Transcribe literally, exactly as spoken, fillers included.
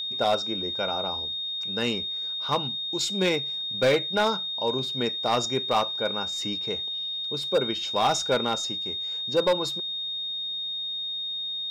ताजगी लेकर आ रहा हूं। नहीं, हम उसमें बैठना और उसमें ताजगी प्राप्त करना सीखें, उस पर विश्वास करना सीखें। जब हम उसमें